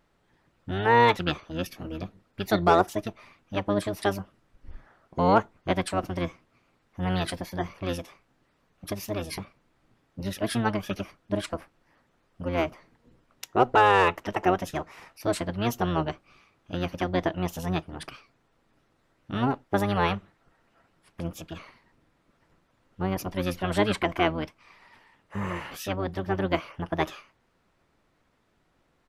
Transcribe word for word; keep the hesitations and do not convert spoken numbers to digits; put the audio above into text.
На тебе. Есть, убили. пятьсот баллов, кстати, я получил сразу. О, этот чувак, смотри, на меня что-то сюда лезет. Что ты сюда лезешь, а? Здесь очень много всяких дурачков гуляет. Опа, кто-то кого-то съел. Слушай, тут места много. И я хотел бы это место занять немножко. Ну, позанимаем. В принципе. Ну, я смотрю, здесь прям жаришка такая будет. Все будут друг на друга нападать.